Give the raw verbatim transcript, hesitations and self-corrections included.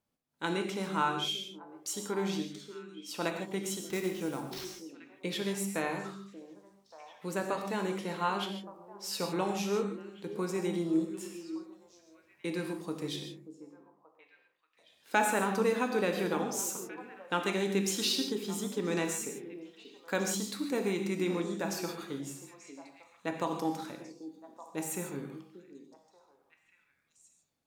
un éclairage psychologique sur la complexité des violences. Et je l'espère, vous apporter un éclairage sur l'enjeu de poser des limites et de vous protéger. Face à l'intolérable de la violence, l'intégrité psychique et physique est menacée, comme si tout avait été démoli par surprise. La porte d'entrée, la serrure.